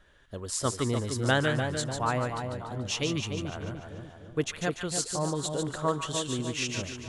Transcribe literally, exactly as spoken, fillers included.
There was something in his manner, his quiet and unchanging manner, which kept us almost unconsciously restrained.